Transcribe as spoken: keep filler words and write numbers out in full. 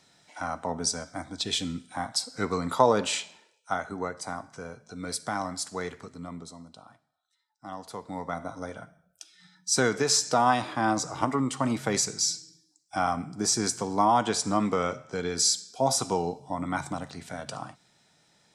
Uh, Bob is a mathematician at Oberlin College uh, who worked out the, the most balanced way to put the numbers on the die. And I'll talk more about that later. So this die has one hundred twenty faces. Um, this is the largest number that is possible on a mathematically fair die.